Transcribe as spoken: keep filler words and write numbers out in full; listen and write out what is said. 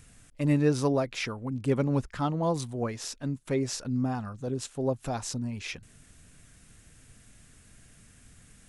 And it is a lecture, when given with Conwell's voice and face and manner, that is full of fascination.